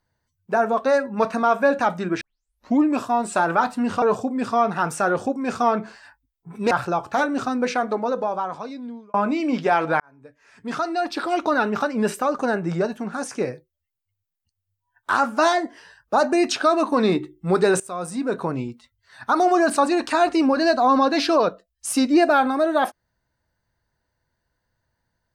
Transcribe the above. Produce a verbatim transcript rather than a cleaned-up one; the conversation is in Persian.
در واقع متمول تبدیل بشن. پول میخوان، ثروت میخوان، خوب میخوان، همسر خوب میخوان، اخلاق‌تر میخوان بشن، دنبال باورهای نورانی میگردند. میخوان اینا رو چیکار کنن؟ میخوان اینستال کنن دیگه. یادتون هست که اول باید برید چیکار بکنید؟ مدل سازی بکنید. اما مدل سازی رو کردیم، مدلت آماده شد، سی دی برنامه رو رفت